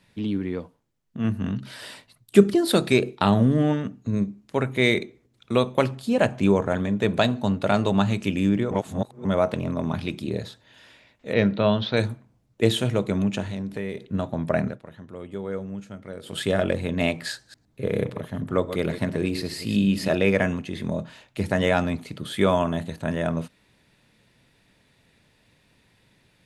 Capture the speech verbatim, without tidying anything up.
equilibrio. Ujú. Yo pienso que aún, mm, porque lo, cualquier activo realmente va encontrando más equilibrio, me va teniendo más liquidez. Entonces, eso es lo que mucha gente no comprende. Por ejemplo, yo veo mucho en redes sociales, en X, eh, por ejemplo, que la gente dice, sí, se alegran muchísimo que están llegando instituciones, que están llegando